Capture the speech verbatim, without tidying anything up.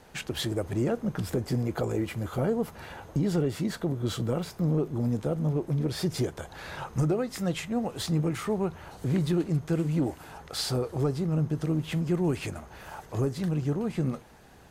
Что всегда приятно, Константин Николаевич Михайлов из Российского государственного гуманитарного университета. Но давайте начнем с небольшого видеоинтервью с Владимиром Петровичем Ерохиным. Владимир Ерохин